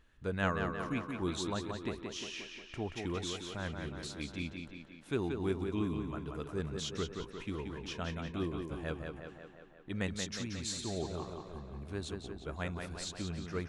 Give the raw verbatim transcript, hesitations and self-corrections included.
The narrow creek was like a ditch, tortuous, fabulously deep, filled with gloom under the thin strip of pure and shining blue of the heaven. Immense trees soared up, invisible behind the festooned drapery.